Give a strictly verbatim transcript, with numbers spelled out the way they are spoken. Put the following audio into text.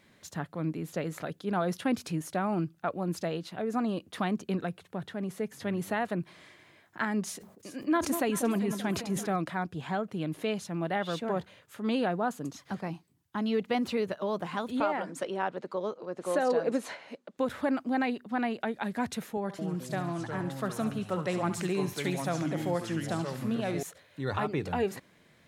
to tack one these days. Like, you know, I was twenty-two stone at one stage. I was only twenty, in like, what, twenty-six, twenty-seven. And not to say someone who's twenty-two stone can't be healthy and fit and whatever, sure. but for me, I wasn't. Okay. And you had been through the, all the health problems yeah. that you had with the goal, with the gallstones. So it was, but when when I when I, I, I got to fourteen stone, and for some people they want to lose three stone when they're fourteen stone. For me, I was you were happy I, then. I was,